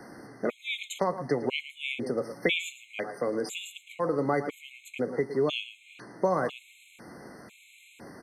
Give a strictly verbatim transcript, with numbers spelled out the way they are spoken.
And I talk directly into the face of the microphone. This part of the microphone is going to pick you up. But